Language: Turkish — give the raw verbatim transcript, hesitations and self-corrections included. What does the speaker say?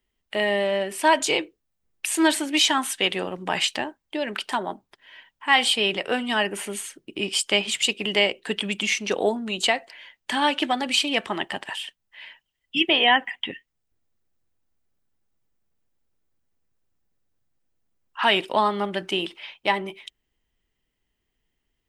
Ee, sadece sınırsız bir şans veriyorum başta. Diyorum ki tamam. Her şeyle ön yargısız işte hiçbir şekilde kötü bir düşünce olmayacak. Ta ki bana bir şey yapana kadar. İyi veya kötü. Hayır, o anlamda değil. Yani